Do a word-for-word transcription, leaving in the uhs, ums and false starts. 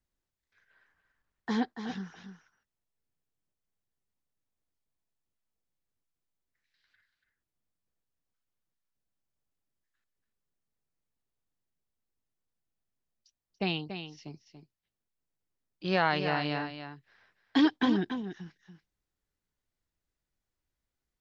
Sim, sim, sim. Yeah, yeah, yeah, yeah.